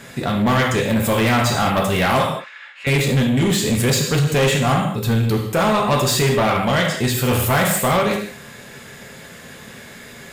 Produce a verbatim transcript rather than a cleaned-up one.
die aan markten en een variatie aan materiaal, geven ze in hun nieuwste investor presentation aan dat hun totale adresseerbare markt is vervijfvoudigd